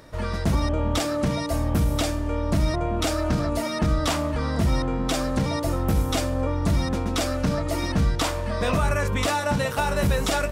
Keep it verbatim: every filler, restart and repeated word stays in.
Vengo a respirar, a dejar de pensar.